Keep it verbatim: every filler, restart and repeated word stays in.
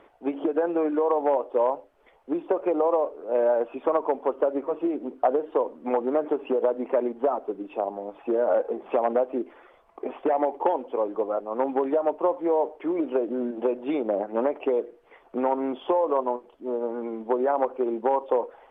richiedendo il loro voto, visto che loro eh, si sono comportati così, adesso il movimento si è radicalizzato, diciamo, si è, siamo andati, stiamo contro il governo, non vogliamo proprio più il, re, il regime, non è che non solo non, eh, vogliamo che il voto